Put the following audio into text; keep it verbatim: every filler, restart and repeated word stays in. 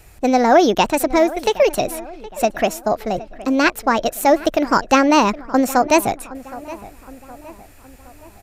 Then the lower you get, I suppose, the thicker it is, said Chris thoughtfully. And that's why it's so thick and hot down there on the salt desert.